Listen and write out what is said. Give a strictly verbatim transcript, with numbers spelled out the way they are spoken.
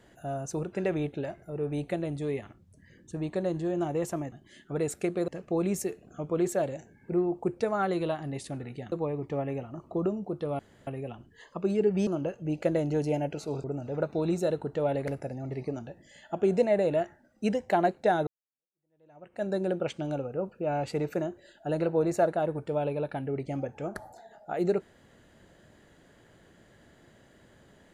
സുഹൃത്തിൻ്റെ വീട്ടിൽ ഒരു വീക്കെൻഡ് എൻജോയ് ചെയ്യാണ്. സോ വീക്കെൻഡ് എൻജോയ് ചെയ്യുന്ന അതേ സമയത്ത് അവർ എസ്കേപ്പ് ചെയ്തിട്ട് പോലീസ് പോലീസുകാർ ഒരു കുറ്റവാളികളെ അന്വേഷിച്ചുകൊണ്ടിരിക്കുകയാണ്. പോയ കുറ്റവാളികളാണ്, കൊടും കുറ്റവാളികളാണ്. അപ്പോൾ ഈ ഒരു വീക്കുണ്ട് വീക്കെൻഡ് എൻജോയ് ചെയ്യാനായിട്ട് സുഹൃത്തുന്നുണ്ട്. ഇവിടെ പോലീസുകാർ കുറ്റവാളികളെ തിരഞ്ഞുകൊണ്ടിരിക്കുന്നുണ്ട്. അപ്പോൾ ഇതിനിടയിൽ ഇത് കണക്റ്റ് ആകും, ഇതിനിടയിൽ അവർക്ക് എന്തെങ്കിലും പ്രശ്നങ്ങൾ വരും. ഷെരീഫിന് അല്ലെങ്കിൽ പോലീസുകാർക്ക് ആ ഒരു കുറ്റവാളികളെ കണ്ടുപിടിക്കാൻ പറ്റുമോ? ഇതൊരു